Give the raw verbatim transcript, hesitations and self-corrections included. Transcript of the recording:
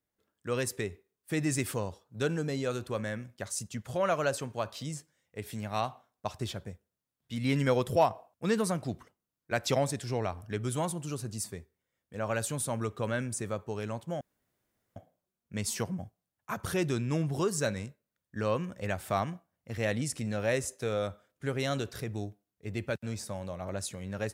Le respect. Fais des efforts, donne le meilleur de toi-même, car si tu prends la relation pour acquise, elle finira par t'échapper. Pilier numéro trois. On est dans un couple. L'attirance est toujours là, les besoins sont toujours satisfaits. Mais la relation semble quand même s'évaporer lentement. Mais sûrement. Après de nombreuses années, l'homme et la femme réalisent qu'il ne reste plus rien de très beau et d'épanouissant dans la relation. Il ne reste